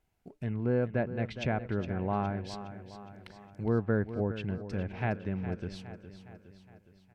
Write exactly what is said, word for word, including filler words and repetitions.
and live that next chapter of their lives. We're very fortunate to have had them with us.